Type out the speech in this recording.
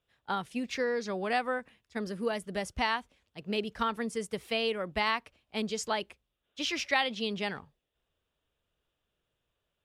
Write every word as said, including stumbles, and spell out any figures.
uh, futures or whatever in terms of who has the best path, like maybe conferences to fade or back, and just like just your strategy in general?